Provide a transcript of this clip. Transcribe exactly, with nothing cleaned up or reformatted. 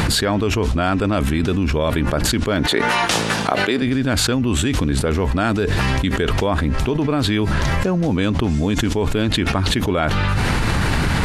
da jornada na vida do jovem participante. A peregrinação dos ícones da jornada, que percorrem todo o Brasil, é um momento muito importante e particular.